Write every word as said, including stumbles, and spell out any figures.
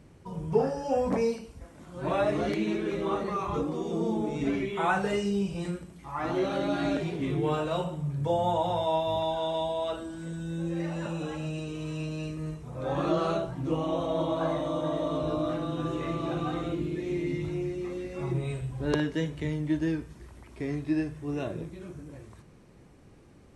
عليهم ولا الضالين Can you do, can you do the full out?